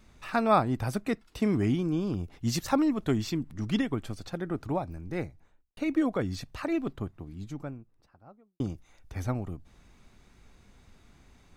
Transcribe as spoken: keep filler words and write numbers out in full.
한화 이 다섯 개 팀 외인이 이십삼 일부터 이십육 일에 걸쳐서 차례로 들어왔는데 케이비오가 이십팔 일부터 또 이 주간 자가 경기 대상으로